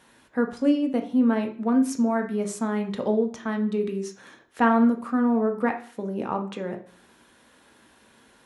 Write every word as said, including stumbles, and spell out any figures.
Her plea that he might once more be assigned to old-time duties found the colonel regretfully obdurate.